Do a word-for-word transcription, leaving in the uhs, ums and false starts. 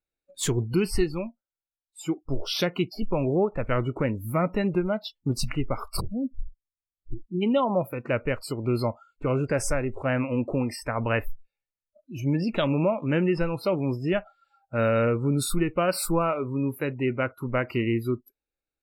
sur deux saisons, sur, pour chaque équipe, en gros, t'as perdu quoi, une vingtaine de matchs, multiplié par trente. C'est énorme, en fait, la perte sur deux ans. Tu rajoutes à ça les problèmes Hong Kong, et cetera. Bref. Je me dis qu'à un moment, même les annonceurs vont se dire, euh, vous nous saoulez pas, soit vous nous faites des back-to-back et les autres,